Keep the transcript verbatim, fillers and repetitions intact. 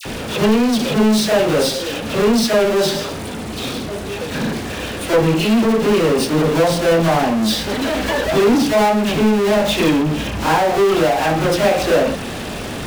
Please, please save us. Please save us from the evil beings that have lost their minds. Please find King Neptune, our ruler and protector.